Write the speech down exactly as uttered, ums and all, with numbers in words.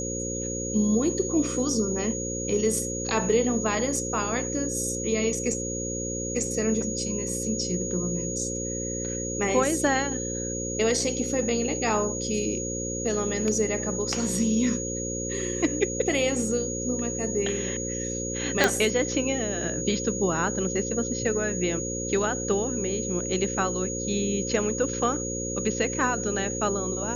muito confuso, né? Eles abriram várias portas e aí esqueceram de sentir nesse sentido, pelo menos. Mas pois é. Eu achei que foi bem legal, que pelo menos ele acabou sozinho, preso numa cadeia. Mas... Não, eu já tinha visto boato, não sei se você chegou a ver, que o ator mesmo, ele falou que tinha muito fã obcecado, né? Falando, ah,